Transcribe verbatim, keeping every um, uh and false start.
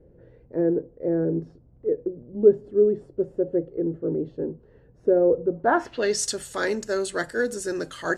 and and it lists really specific information. So the best place to find those records is in the card